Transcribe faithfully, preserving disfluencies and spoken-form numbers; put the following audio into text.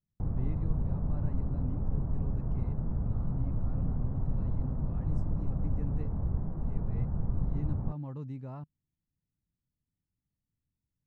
ಬೇರೆಯವ್ರ ವ್ಯಾಪಾರ ಎಲ್ಲ ನಿಂತು ಹೋಗ್ತಿರೋದಕ್ಕೆ ನಾನೇ ಕಾರಣ ಅನ್ನೋ ಥರ ಏನೋ ಗಾಳಿ ಸುದ್ದಿ ಹಬ್ಬಿದ್ಯಂತೆ. ದೇವ್ರೆ, ಏನಪ್ಪಾ ಮಾಡೋದೀಗ?